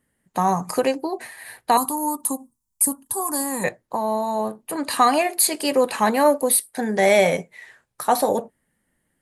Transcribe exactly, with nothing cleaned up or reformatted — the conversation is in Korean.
나, 그리고 나도 도, 교토를, 어, 좀 당일치기로 다녀오고 싶은데, 가서